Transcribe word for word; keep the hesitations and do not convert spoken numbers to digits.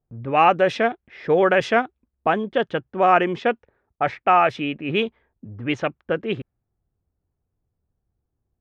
द्वादश षोडश पञ्चचत्वारिंशत् अष्टाशीतिः द्विसप्ततिः